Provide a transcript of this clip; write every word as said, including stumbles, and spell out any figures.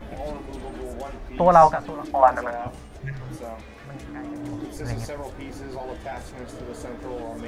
ตัวเรากับตัวละครมันมันใกล้กันอะไรเงี้ย